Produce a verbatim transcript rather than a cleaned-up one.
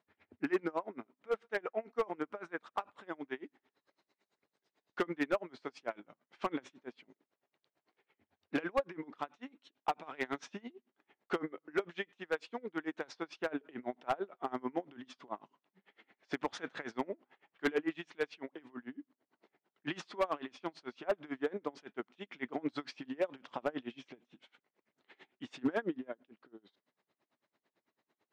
les normes peuvent-elles encore ne pas être appréhendées comme des normes sociales ? Fin de la citation. La loi démocratique apparaît ainsi comme l'objectivation de l'état social et mental à un moment de l'histoire. C'est pour cette raison que la législation évolue. L'histoire et les sciences sociales deviennent, dans cette optique, les grandes auxiliaires du travail législatif. Ici même, il y a quelques